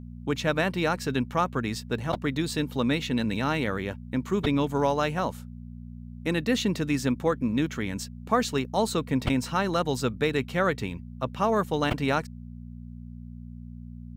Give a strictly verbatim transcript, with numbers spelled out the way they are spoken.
which have antioxidant properties that help reduce inflammation in the eye area, improving overall eye health. In addition to these important nutrients, parsley also contains high levels of beta-carotene, a powerful antioxidant